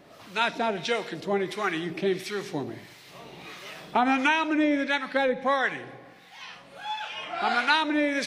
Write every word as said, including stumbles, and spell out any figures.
That's not a joke. In twenty twenty, you came through for me. I'm a nominee of the Democratic Party. I'm a nominee of this